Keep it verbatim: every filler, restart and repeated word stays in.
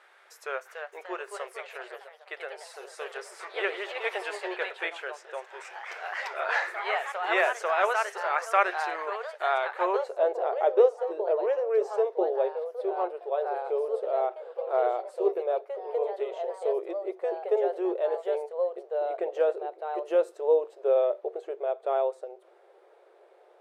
To include some pictures of kittens, so, so just you, you, you can just look at the pictures, don't listen. Uh, yeah, so I, yeah, so I was I started to uh, code, and uh, I built a really really simple like two hundred lines of code uh, uh, Flippy-map implementation. So it it can, couldn't do anything. It, you can just could just load the OpenStreetMap tiles and